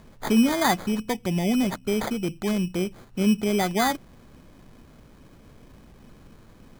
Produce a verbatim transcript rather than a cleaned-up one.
señala a Firpo como una especie de puente entre la Guardia